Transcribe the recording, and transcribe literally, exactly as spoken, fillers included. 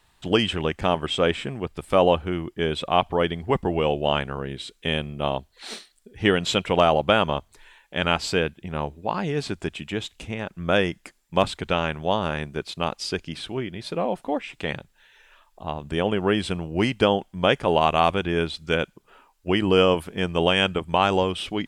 leisurely conversation with the fellow who is operating Whippoorwill wineries in uh, here in central Alabama. And I said, you know, why is it that you just can't make muscadine wine that's not sicky sweet? And he said, oh, of course you can. Uh, the only reason we don't make a lot of it is that we live in the land of Milo sweet